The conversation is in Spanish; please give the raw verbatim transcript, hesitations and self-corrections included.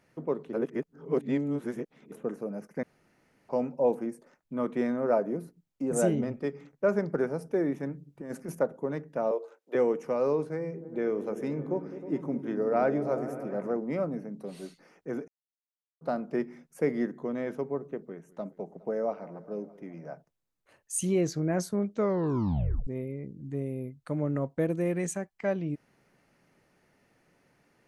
porque las personas que tienen home office no tienen horarios y realmente sí. Las empresas te dicen tienes que estar conectado de ocho a doce, de dos a cinco y cumplir horarios, asistir a reuniones. Entonces es importante seguir con eso porque pues tampoco puede bajar la productividad. Sí, es un asunto de, de como no perder esa calidad